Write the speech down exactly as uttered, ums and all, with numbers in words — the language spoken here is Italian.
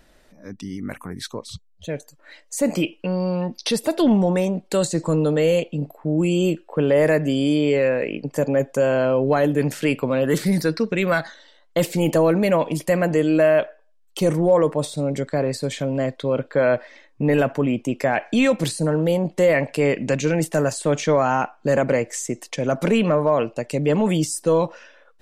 eh, di mercoledì scorso. Certo. Senti, mh, c'è stato un momento secondo me in cui quell'era di uh, internet uh, wild and free, come l'hai definito tu prima, è finita, o almeno il tema del che ruolo possono giocare i social network uh, nella politica. Io personalmente, anche da giornalista, l'associo all'era Brexit, cioè la prima volta che abbiamo visto